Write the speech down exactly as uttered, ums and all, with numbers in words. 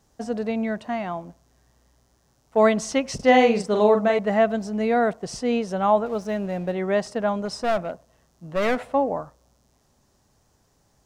visited in your town. For in six days the Lord made the heavens and the earth, the seas, and all that was in them, but He rested on the seventh. Therefore,